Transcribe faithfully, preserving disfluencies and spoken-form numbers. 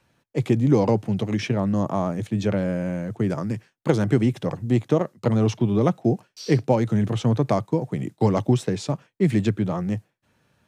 e che di loro appunto riusciranno a infliggere quei danni. Per esempio Victor. Victor prende lo scudo della Q e poi con il prossimo attacco, quindi con la Q stessa, infligge più danni.